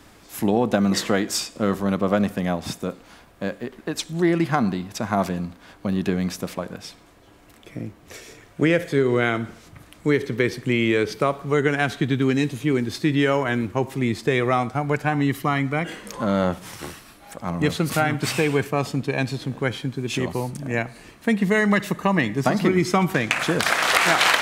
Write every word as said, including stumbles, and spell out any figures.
flaw demonstrates over and above anything else that uh, it, it's really handy to have in when you're doing stuff like this. Okay. We have to, um, we have to basically uh, stop. We're going to ask you to do an interview in the studio and hopefully you stay around. How, what time are you flying back? Uh, I don't know. You have some time to stay with us and to answer some questions to the sure. people. Yeah. yeah. Thank you very much for coming. This Thank is really you. something. Cheers. Yeah.